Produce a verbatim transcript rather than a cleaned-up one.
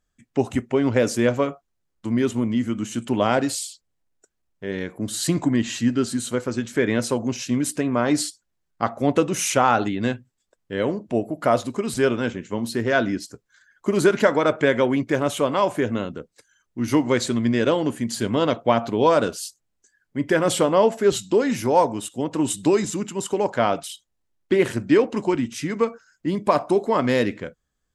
porque põe um reserva do mesmo nível dos titulares, é, com cinco mexidas, isso vai fazer diferença. Alguns times têm mais a conta do chá ali, né? É um pouco o caso do Cruzeiro, né, gente? Vamos ser realistas. Cruzeiro que agora pega o Internacional, Fernanda. O jogo vai ser no Mineirão, no fim de semana, quatro horas. O Internacional fez dois jogos contra os dois últimos colocados. Perdeu para o Coritiba e empatou com o América.